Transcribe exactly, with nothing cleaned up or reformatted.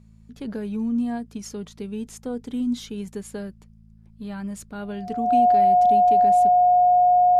tretjega junija tisoč devetsto triinšestdeset. Janez Pavel drugi ga je tretjega septembra